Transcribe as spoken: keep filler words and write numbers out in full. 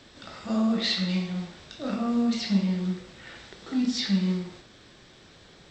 Oh swim, oh swim, good swim.